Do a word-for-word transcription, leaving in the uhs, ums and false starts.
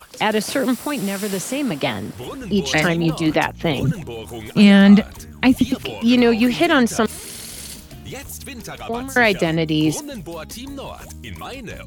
At a certain point, never the same again each time you do that thing. And I think, you know, you hit on some former identities.